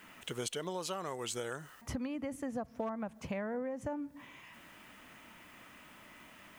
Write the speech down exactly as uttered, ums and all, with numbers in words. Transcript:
Activist Emma Lozano was there. To me, this is a form of terrorism.